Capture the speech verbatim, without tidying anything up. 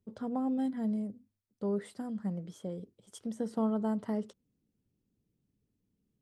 Bu tamamen hani doğuştan hani bir şey. Hiç kimse sonradan telkin.